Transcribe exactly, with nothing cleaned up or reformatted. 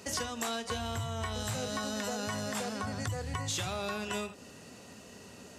समाजा शान